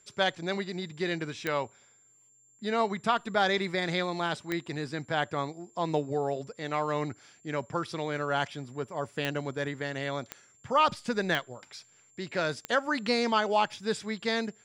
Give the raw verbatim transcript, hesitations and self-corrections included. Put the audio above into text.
respect, and then we need to get into the show. You know, we talked about Eddie Van Halen last week and his impact on on the world and our own, you know, personal interactions with our fandom with Eddie Van Halen. Props to the networks, because every game I watched this weekend,